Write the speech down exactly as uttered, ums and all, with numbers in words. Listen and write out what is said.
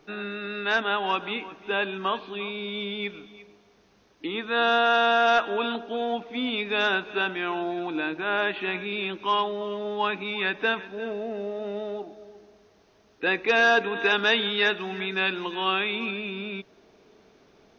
جهنم وبئس المصير إذا ألقوا فيها سمعوا لها شهيقا وهي تفور تكاد تميز من الغيظ